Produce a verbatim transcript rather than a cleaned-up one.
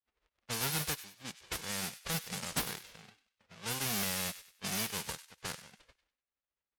Elizabeth Weeks ran the printing operation, and Lily managed the needlework department.